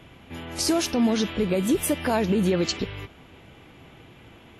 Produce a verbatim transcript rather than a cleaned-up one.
Все, что может пригодиться каждой девочке.